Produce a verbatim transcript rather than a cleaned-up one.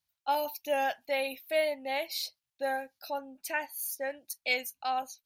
After they finish, the contestant is asked